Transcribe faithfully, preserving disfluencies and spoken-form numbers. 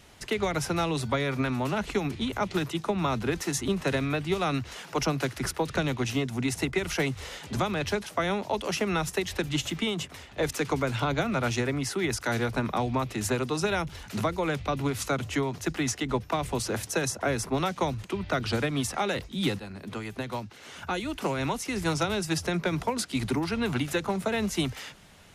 Arsenalu z Bayernem Monachium i Atletico Madryt z Interem Mediolan. Początek tych spotkań o godzinie dwudziestej pierwszej. Dwa mecze trwają od osiemnastej czterdzieści pięć. F C Kopenhaga na razie remisuje z Kairotem Almaty zero do zera. Dwa gole padły w starciu cypryjskiego Pafos F C z A S Monaco. Tu także remis, ale i jeden do jednego. A jutro emocje związane z występem polskich drużyn w Lidze Konferencji.